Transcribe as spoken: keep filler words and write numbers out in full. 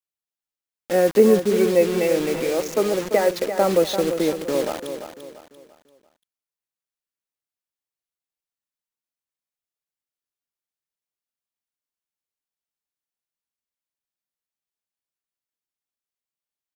e, deniz ürünlerine yöneliyor. Sanırım gerçekten başarılı yapıyorlar.